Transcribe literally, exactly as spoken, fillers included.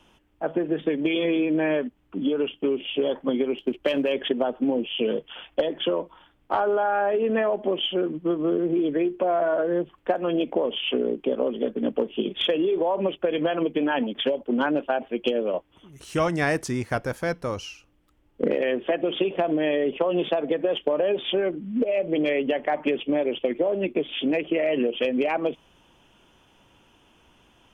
Αυτή τη στιγμή είναι γύρω στους, έχουμε γύρω στους πέντε έξι βαθμούς έξω, αλλά είναι, όπως ήδη είπα, κανονικός καιρός για την εποχή. Σε λίγο όμως περιμένουμε την Άνοιξη, όπου να είναι θα έρθει και εδώ. Χιόνια έτσι είχατε φέτος? Ε, φέτος είχαμε χιόνισε αρκετές φορές, έμεινε για κάποιες μέρες το χιόνι και στη συνέχεια έλειωσε. Ενδιάμεσα